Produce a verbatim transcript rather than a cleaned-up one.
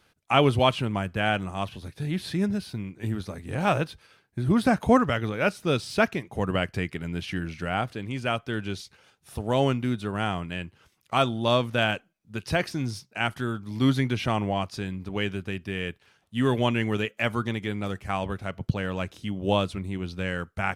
I was watching with my dad in the hospital. I was like, are you seeing this? And he was like, yeah, that's who's that quarterback? I was like, that's the second quarterback taken in this year's draft. And he's out there just throwing dudes around. And I love that the Texans, after losing Deshaun Watson the way that they did, you were wondering, were they ever going to get another caliber type of player like he was when he was there back